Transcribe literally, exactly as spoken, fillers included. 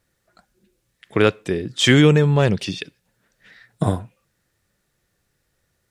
これだってじゅうよねんまえの記事やで。ああ。